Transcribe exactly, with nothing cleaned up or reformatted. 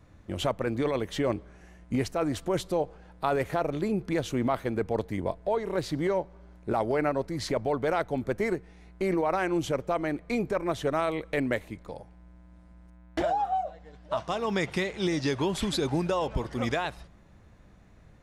Aprendió la lección y está dispuesto a dejar limpia su imagen deportiva. Hoy recibió la buena noticia, volverá a competir y lo hará en un certamen internacional en México. A Palomeque le llegó su segunda oportunidad.